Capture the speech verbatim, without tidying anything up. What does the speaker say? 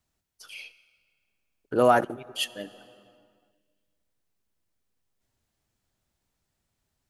اللي هو على اليمين والشمال.